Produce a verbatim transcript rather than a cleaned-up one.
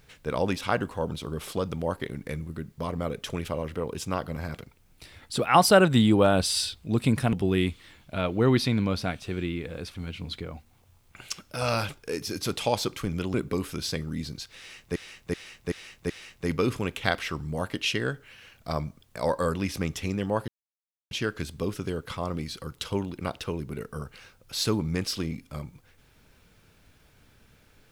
that all these hydrocarbons are going to flood the market and, and we're going to bottom out at twenty-five dollars a barrel. It's not going to happen. So outside of the U S, looking kind of globally, uh, where are we seeing the most activity as conventionals go? Uh, it's it's a toss-up between the middle and both for the same reasons. They they they they, they both want to capture market share, um, or, or at least maintain their market share, because both of their economies are totally, not totally, but are, are so immensely um,